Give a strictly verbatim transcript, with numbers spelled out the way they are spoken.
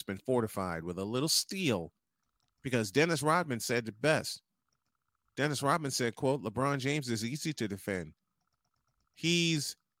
been fortified with a little steel, because Dennis Rodman said it best. Dennis Rodman said, quote, LeBron James is easy to defend. He's